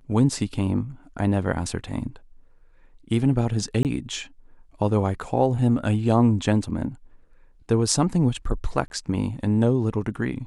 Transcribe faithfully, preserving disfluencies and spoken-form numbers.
Whence he came, I never ascertained. Even about his age, although I call him a young gentleman, there was something which perplexed me in no little degree.